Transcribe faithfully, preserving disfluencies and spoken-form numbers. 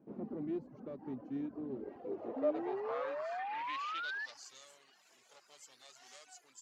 O compromisso que o Estado tem tido de cada vez mais investir na educação e proporcionar as melhores condições